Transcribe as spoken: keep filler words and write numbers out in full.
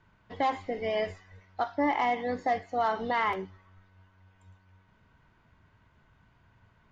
President is Doctor N. Senthilramman.